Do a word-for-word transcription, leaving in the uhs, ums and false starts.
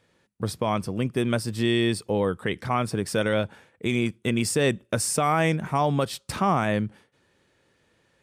respond to LinkedIn messages or create content, et cetera. And he, and he said, assign how much time